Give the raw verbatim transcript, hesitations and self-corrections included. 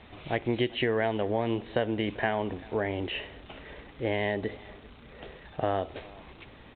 I can get you around the one hundred seventy pound range, and uh,